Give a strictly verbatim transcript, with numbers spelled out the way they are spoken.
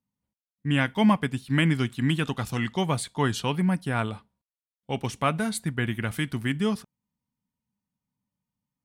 Μια ακόμα πετυχημένη δοκιμή για το καθολικό βασικό εισόδημα και άλλα. Όπως πάντα, στην περιγραφή του βίντεο